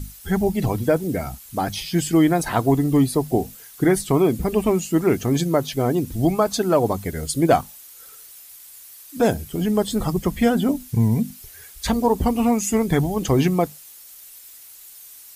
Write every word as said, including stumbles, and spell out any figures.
회복이 더디다든가 마취 실수로 인한 사고 등도 있었고 그래서 저는 편도선 수술을 전신 마취가 아닌 부분 마취를 하고 받게 되었습니다. 네, 전신 마취는 가급적 피하죠. 음. 참고로 편도선 수술은 대부분 전신 마